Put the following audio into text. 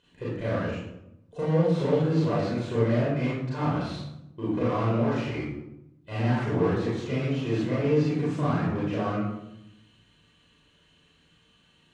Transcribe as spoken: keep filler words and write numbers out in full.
It perished. Cole sold his license to a man named Thomas, who put on more sheep, and afterwards exchanged as many as he could find with John